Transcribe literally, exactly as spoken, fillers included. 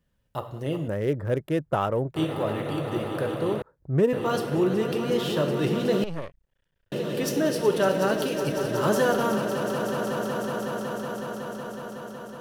अपने नए घर के तारों की क्वॉलिटी देखकर तो मेरे पास बोलने के लिए शब्द ही नहीं हैं। किसने सोचा था कि इतना ज़्यादा